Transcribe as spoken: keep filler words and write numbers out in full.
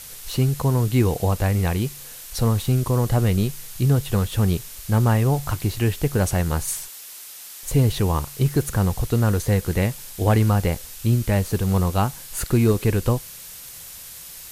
信仰の義をお与えになり、その信仰のために命の書に名前を書き記してくださいます。聖書はいくつかの異なる聖句で終わりまで忍耐する者が救いを受けると